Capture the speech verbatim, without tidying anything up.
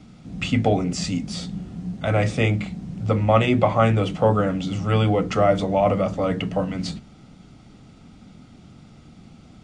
people in seats. And I think the money behind those programs is really what drives a lot of athletic departments.